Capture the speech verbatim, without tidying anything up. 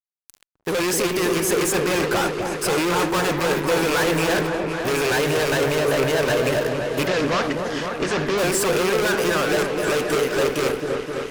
Because you see, it is, it's, a, it's a bell curve. So you have got a bell, there's a line here, there's a line here, line here, line here, line here. It has got, it's a bell, so everyone, you know, like, like, a, like a,